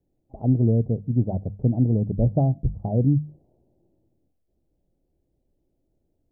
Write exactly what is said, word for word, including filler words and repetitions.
Andere Leute, wie gesagt, das können andere Leute besser beschreiben.